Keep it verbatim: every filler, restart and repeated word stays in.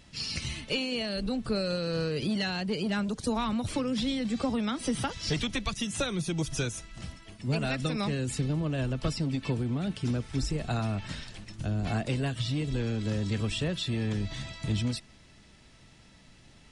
Et euh, donc euh, il a il a un doctorat en morphologie du corps humain, c'est ça? Et tout est parti de ça, monsieur Bouftses. Voilà, exactement. Donc euh, c'est vraiment la, la passion du corps humain qui m'a poussé à, à, à élargir le, le, les recherches et, et je me suis